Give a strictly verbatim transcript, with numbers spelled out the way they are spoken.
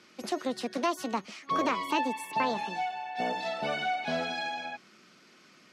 Кручу, кручу, туда-сюда. Куда? Садитесь, поехали.